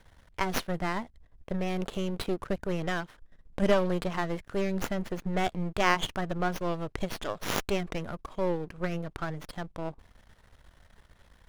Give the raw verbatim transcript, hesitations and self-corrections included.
As for that, the man came to quickly enough, but only to have his clearing senses met and dashed by the muzzle of a pistol, stamping a cold ring upon his temple.